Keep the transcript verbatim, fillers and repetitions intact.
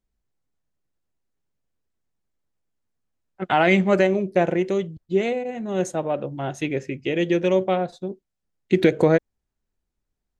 Ahora mismo tengo un carrito lleno de zapatos más, así que si quieres yo te lo paso y tú escoges.